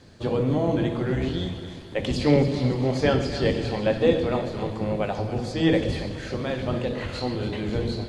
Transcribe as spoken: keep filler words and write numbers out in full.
L'environnement, de l'écologie, la question qui nous concerne, c'est la question de la dette. Voilà, on se demande comment on va la rembourser, la question du chômage, vingt-quatre pour cent de, de jeunes sont